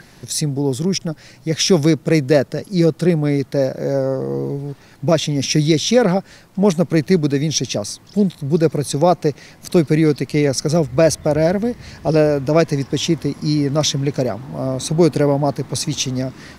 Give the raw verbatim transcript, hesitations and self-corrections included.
Всім було зручно. Якщо ви прийдете і отримаєте е, бачення, що є черга, можна прийти буде в інший час. Пункт буде працювати в той період, який я сказав, без перерви, але давайте відпочити і нашим лікарям. З собою треба мати посвідчення